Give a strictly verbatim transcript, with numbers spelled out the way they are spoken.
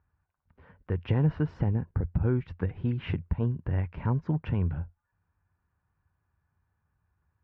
The Genesis Senate proposed that he should paint their council chamber.